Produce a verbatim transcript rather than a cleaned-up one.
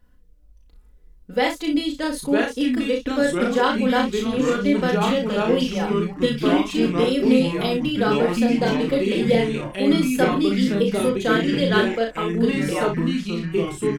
West Indies दा score इक wicket पर पंजाह् कोला छे विकटें पर छेहत्तर होई गेआ ते खीर च देव ने एंडी राबर्टसन दा विकेट लेइयै उ'नें सभनें गी इक सौ चाली दे रन पर आउट करी ओड़ेआ।